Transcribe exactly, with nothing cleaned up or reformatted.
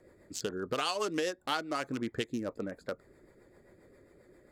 consider. But I'll admit, I'm not going to be picking up the next episode.